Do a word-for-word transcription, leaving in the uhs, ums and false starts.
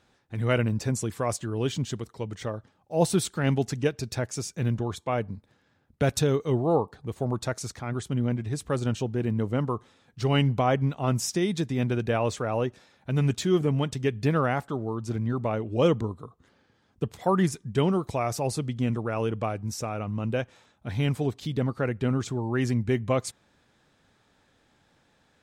and who had an intensely frosty relationship with Klobuchar, also scrambled to get to Texas and endorse Biden. Beto O'Rourke, the former Texas congressman who ended his presidential bid in November, joined Biden on stage at the end of the Dallas rally, and then the two of them went to get dinner afterwards at a nearby Whataburger. The party's donor class also began to rally to Biden's side on Monday, a handful of key Democratic donors who were raising big bucks